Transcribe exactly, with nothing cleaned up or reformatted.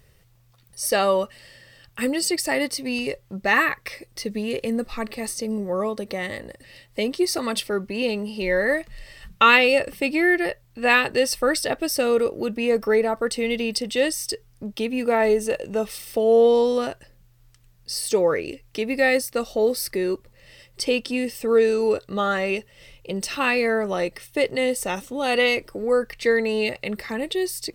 So I'm just excited to be back, to be in the podcasting world again. Thank you so much for being here. I figured that this first episode would be a great opportunity to just give you guys the full story, give you guys the whole scoop, take you through my entire like fitness, athletic, work journey, and kind of just